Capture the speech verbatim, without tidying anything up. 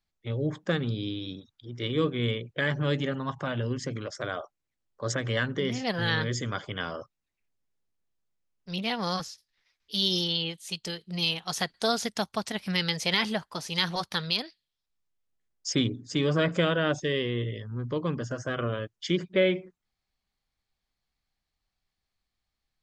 me gustan y, y te digo que cada vez me voy tirando más para lo dulce que lo salado, cosa que De antes ni me verdad, hubiese imaginado. mira vos. Y si tú, ne- o sea, todos estos postres que me mencionás, ¿los cocinás vos también? Sí, sí, vos sabés que ahora hace muy poco empecé a hacer cheesecake.